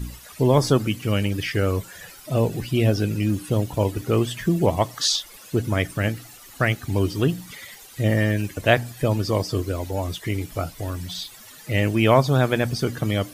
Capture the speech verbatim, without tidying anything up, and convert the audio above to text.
will also be joining the show. Uh, he has a new film called The Ghost Who Walks with my friend Frank Mosley. And that film is also available on streaming platforms. And we also have an episode coming up